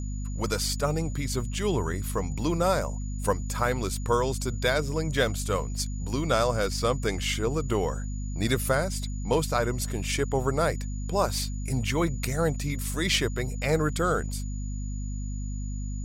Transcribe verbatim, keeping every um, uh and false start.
with a stunning piece of jewelry from Blue Nile. From timeless pearls to dazzling gemstones, Blue Nile has something she'll adore. Need it fast? Most items can ship overnight. Plus, enjoy guaranteed free shipping and returns.